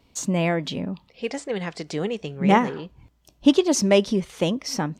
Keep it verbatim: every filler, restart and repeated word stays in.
snared you. He doesn't even have to do anything, really. No. He can just make you think something.